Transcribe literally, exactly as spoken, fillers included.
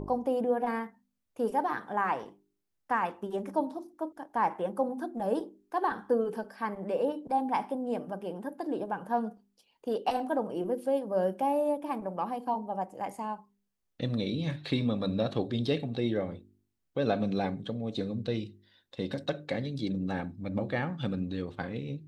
công ty đưa ra thì các bạn lại cải tiến cái công thức cải tiến công thức đấy, các bạn từ thực hành để đem lại kinh nghiệm và kiến thức tích lũy cho bản thân. Thì em có đồng ý với với, với cái cái hành động đó hay không, và, và tại sao? Em nghĩ nha, khi mà mình đã thuộc biên chế công ty rồi, với lại mình làm trong môi trường công ty, thì các tất cả những gì mình làm, mình báo cáo thì mình đều phải